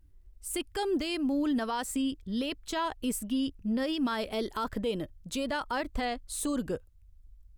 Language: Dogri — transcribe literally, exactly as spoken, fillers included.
सिक्किम दे मूल नवासी लेप्चा इसगी नई माए एल आखदे न, जेह्‌दा अर्थ ऐ सुर्ग।